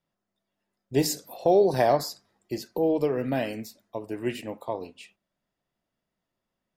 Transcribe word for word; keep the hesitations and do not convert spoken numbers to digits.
This Hall House is all that remains of the original college.